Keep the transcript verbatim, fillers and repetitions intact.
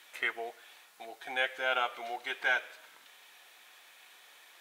cable, and we'll connect that up and we'll get that